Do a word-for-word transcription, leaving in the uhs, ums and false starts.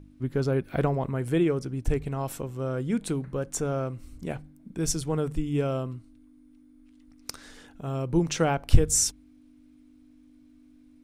because I, I don't want my video to be taken off of uh, YouTube. But uh, yeah, this is one of the um, uh, boom trap kits.